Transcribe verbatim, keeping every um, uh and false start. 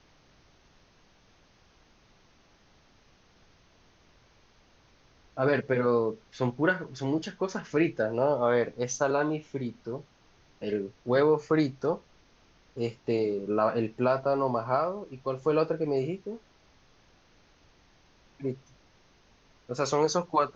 A ver, pero son puras, son muchas cosas fritas, ¿no? A ver, es salami frito, el huevo frito, este, la- el plátano majado, ¿y cuál fue la otra que me dijiste? Frito. O sea, son esos cuatro.